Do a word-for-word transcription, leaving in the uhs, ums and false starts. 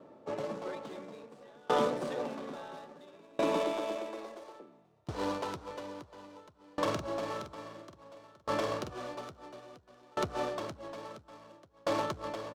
breaking me down to my